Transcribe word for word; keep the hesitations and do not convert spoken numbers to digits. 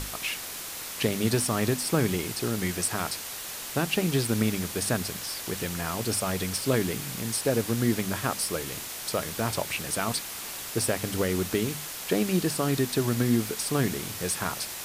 Jamie decided slowly to remove his hat. That changes the meaning of the sentence, with him now deciding slowly instead of removing the hat slowly, so that option is out. The second way would be, Jamie decided to remove slowly his hat.